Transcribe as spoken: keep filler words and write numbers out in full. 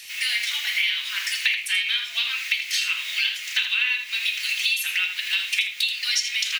เดินเข้าไปแล้วค่ะคือแปลกใจมากเพราะว่ามันเป็นเขาแล้วแต่ว่ามันมีพื้นที่สำหรับเหมือนเราเทรคกิ้งด้วยใช่ไหมคะ